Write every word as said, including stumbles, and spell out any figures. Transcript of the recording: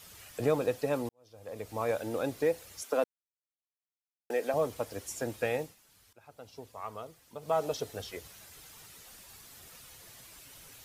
اليوم الاتهام الموجه لك مايا انه انت استغل يعني لهون فتره سنتين لحتى نشوف عمل بس بعد ما شفنا شيء.